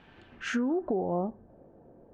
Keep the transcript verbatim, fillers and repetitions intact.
如果